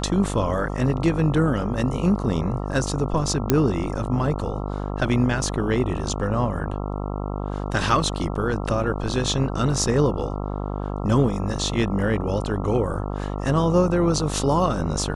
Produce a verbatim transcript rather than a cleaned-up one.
too far and had given Durham an inkling as to the possibility of Michael having masqueraded as Bernard. The housekeeper had thought her position unassailable, knowing that she had married Walter Gore, and although there was a flaw in the